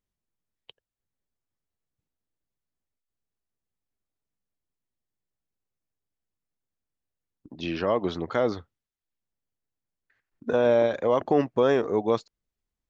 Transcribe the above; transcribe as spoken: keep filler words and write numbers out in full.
De jogos, no caso? É, eu acompanho, eu gosto.